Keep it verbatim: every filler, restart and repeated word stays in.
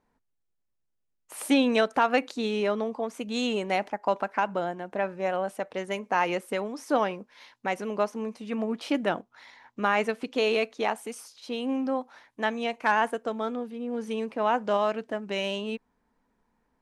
Sim, eu estava aqui, eu não consegui ir, né, pra Copacabana pra ver ela se apresentar, ia ser um sonho, mas eu não gosto muito de multidão. Mas eu fiquei aqui assistindo na minha casa, tomando um vinhozinho que eu adoro também.